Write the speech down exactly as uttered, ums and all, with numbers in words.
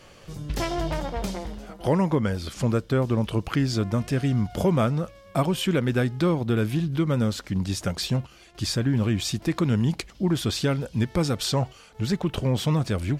Roland Gomez, fondateur de l'entreprise d'intérim Proman, a reçu la médaille d'or de la ville de Manosque, une distinction qui salue une réussite économique où le social n'est pas absent. Nous écouterons son interview